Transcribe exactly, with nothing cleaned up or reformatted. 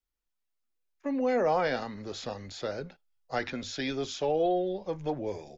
"From where I am," the sun said, "I can see the soul of the world."